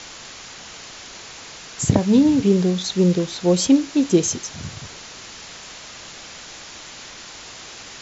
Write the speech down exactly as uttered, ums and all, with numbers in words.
Сравнение Windows, Windows восемь и десять.